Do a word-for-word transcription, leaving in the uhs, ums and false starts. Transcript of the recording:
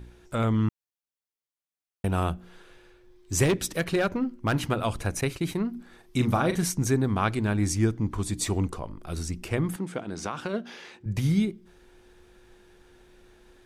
ähm, einer selbsterklärten, manchmal auch tatsächlichen, im weitesten Sinne marginalisierten Position kommen. Also sie kämpfen für eine Sache, die